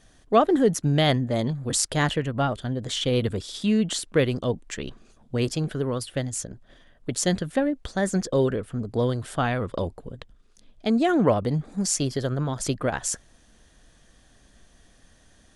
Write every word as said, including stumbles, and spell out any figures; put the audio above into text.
Robin Hood's men, then, were scattered about under the shade of a huge spreading oak tree, waiting for the roast venison, which sent a very pleasant odor from the glowing fire of oak wood, and young Robin was seated on the mossy grass.